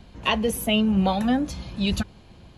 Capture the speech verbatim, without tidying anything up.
At the same moment, you turn